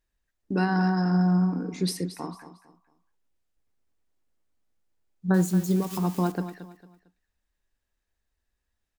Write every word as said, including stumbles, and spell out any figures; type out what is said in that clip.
Bah, je sais pas. Vas-y, dis-moi par rapport à ta.